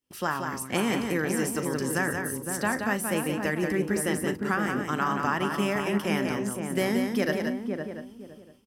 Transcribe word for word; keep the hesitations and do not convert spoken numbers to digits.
flowers, and irresistible desserts. Start by saving thirty-three percent with Prime on all body care and candles. Then get a